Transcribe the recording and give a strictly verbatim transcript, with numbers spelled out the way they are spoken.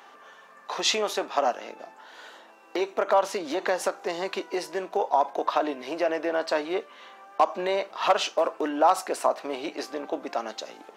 खुशियों से भरा रहेगा। एक प्रकार से ये कह सकते हैं कि इस दिन को आपको खाली नहीं जाने देना चाहिए, अपने हर्ष और उल्लास के साथ में ही इस दिन को बिताना चाहिए।